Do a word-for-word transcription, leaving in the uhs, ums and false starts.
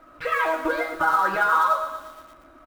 Can I win ball, y'all?